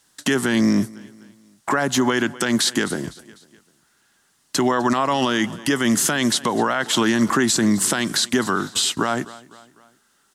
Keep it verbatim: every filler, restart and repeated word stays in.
giving, graduated thanksgiving, to where we're not only giving thanks, but we're actually increasing thanksgivers, right?